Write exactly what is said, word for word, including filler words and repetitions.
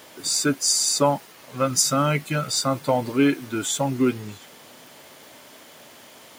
sept cent vingt-cinq Saint-André de Sangoni